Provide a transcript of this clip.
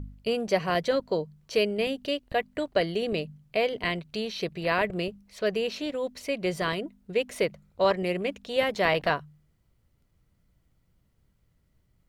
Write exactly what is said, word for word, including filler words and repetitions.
इन जहाजों को चेन्नई के कट्टुपल्ली में एल एंड टी शिपयार्ड में स्वदेशी रूप से डिज़ाइन, विकसित और निर्मित किया जाएगा।